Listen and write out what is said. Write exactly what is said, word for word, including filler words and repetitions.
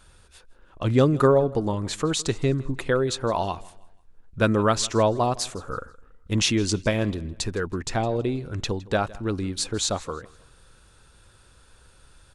A young girl belongs first to him who carries her off. Then the rest draw lots for her, and she is abandoned to their brutality until death relieves her suffering.